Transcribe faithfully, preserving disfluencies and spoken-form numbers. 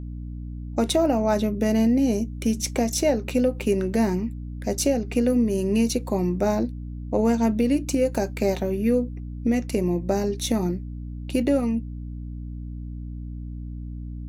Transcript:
Ocolo owaco bene ni tic kacel kelo kin gang kacel kelo miyo ngec i kom bal oweko abili tye ka keto yub me timo bal con ki dong